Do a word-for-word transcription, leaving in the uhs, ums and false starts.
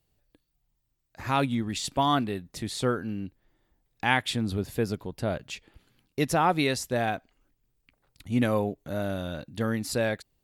how you responded to certain actions with physical touch. It's obvious that, you know, uh, during sex,